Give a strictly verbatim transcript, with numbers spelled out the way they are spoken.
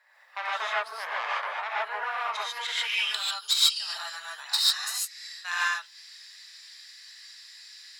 و